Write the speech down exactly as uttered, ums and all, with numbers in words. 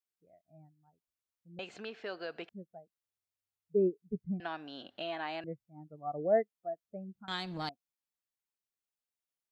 and like it makes me feel good because like they depend on me, and I understand a lot of work, but at the same time, like